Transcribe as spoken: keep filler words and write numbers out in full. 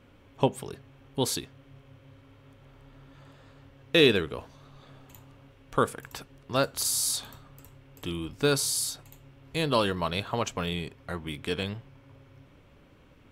Hopefully. We'll see. Hey, there we go. Perfect. Let's do this. And all your money. How much money are we getting?